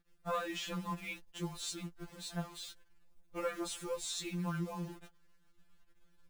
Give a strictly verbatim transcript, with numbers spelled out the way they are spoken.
I shall not eat or sleep in this house, but I must first see my lord.